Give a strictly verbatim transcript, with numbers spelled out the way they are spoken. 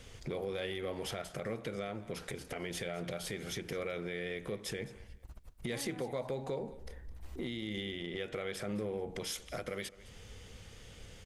Luego de ahí vamos hasta Rotterdam, pues que también serán otras seis o siete horas de coche. Y así poco a poco y, y atravesando, pues atravesando